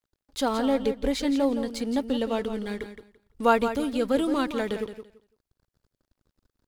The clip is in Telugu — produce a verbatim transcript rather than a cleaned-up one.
చాలా డిప్రెషన్లో ఉన్న చిన్న పిల్లవాడు ఉన్నాడు. వాడితో ఎవరూ మాట్లాడరు.